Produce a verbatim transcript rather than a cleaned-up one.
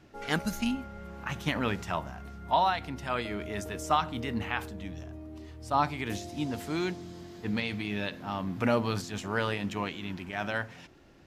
Empathy? I can't really tell that. All I can tell you is that Saki didn't have to do that. Saki could have just eaten the food. It may be that um, bonobos just really enjoy eating together.